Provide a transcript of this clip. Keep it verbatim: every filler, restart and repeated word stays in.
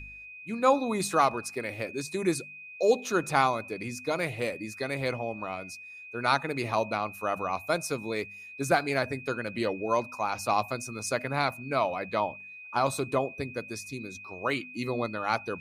You know Luis Robert's going to hit. This dude is ultra talented. He's going to hit. He's going to hit home runs. They're not going to be held down forever offensively. Does that mean I think they're going to be a world-class offense in the second half? No, I don't. I also don't think that this team is great, even when they're at their